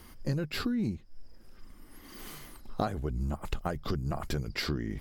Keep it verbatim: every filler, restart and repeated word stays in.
In a tree. I would not, I could not in a tree.